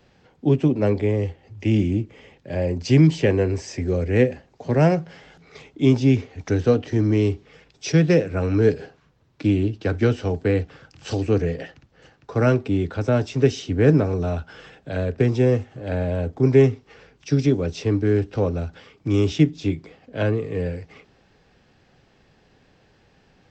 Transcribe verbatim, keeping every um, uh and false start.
우주 난게 디 짐 셔넌 시거레 코랑 인지 저서 투미 최대 랑메 기 잡조 속에 속소래 코랑기 가장 진짜 십에 나라 벤제 군대 주지와 첨부 토라 년십직 아니